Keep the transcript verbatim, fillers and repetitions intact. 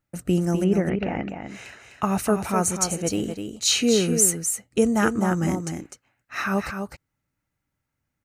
of being a leader, a leader again. again. Offer, Offer positivity. positivity. Choose, Choose in that in moment, moment how, how